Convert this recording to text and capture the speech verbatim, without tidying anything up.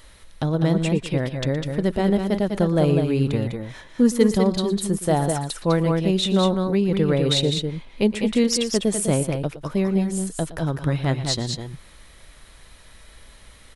Elementary character for the benefit of the lay reader, whose indulgence is asked for an occasional reiteration, introduced for the sake of clearness of comprehension.